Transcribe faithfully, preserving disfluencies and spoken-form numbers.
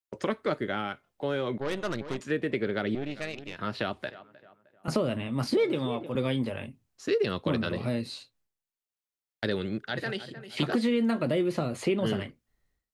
トラック枠がこのごえんなのにこいつで出てくるから有利じゃねみたいな話はあったよ。あ、そうだね。まあスウェーデンはこれがいいんじゃない？スウェーデンはこれだね。早いし。あ、でも、あれだね。ひゃくじゅうえんなんかだいぶさ、性能差ない。うん